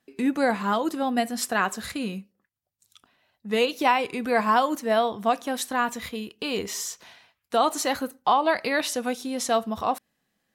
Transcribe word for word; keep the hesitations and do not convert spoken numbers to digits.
überhaupt wel met een strategie? Weet jij überhaupt wel wat jouw strategie is? Dat is echt het allereerste wat je jezelf mag afvragen.